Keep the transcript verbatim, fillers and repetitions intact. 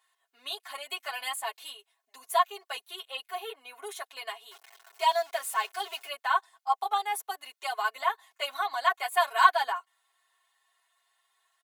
मी खरेदी करण्यासाठी दुचाकींपैकी एकही निवडू शकले नाही. त्यानंतर सायकल विक्रेता अपमानास्पदरित्या वागला तेव्हा मला त्याचा राग आला.